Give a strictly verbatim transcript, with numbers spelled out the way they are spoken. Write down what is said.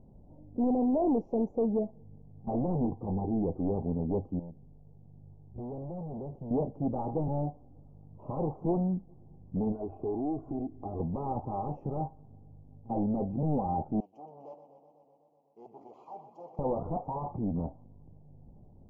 من اللام الشمسية. اللام القمرية يا بنيتي هي اللام التي يأتي بعدها حرف من الحروف الأربعة عشرة المجموعة في جملة ابغ حجك وخف عقيمة.